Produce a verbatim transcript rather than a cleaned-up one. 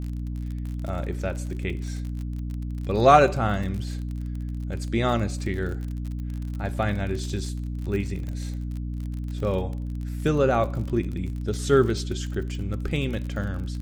uh, if that's the case. But a lot of times, let's be honest here, I find that it's just laziness. So fill it out completely. The service description, the payment terms,